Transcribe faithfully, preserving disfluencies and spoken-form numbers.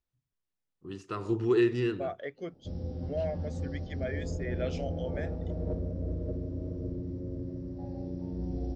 Oui, c'est un robot alien. Bah, écoute, moi, moi, celui qui m'a eu, c'est l'agent Omen.